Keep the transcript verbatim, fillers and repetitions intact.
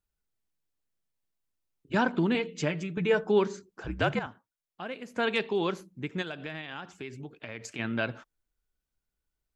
यार तूने chat GPT का कोर्स खरीदा क्या? अरे इस तरह के कोर्स दिखने लग गए हैं आज फेसबुक एड्स के अंदर।